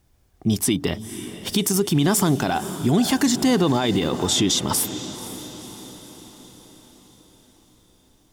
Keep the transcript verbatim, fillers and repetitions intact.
について引き続き皆さんからよんひゃくじ程度のアイデアを募集します。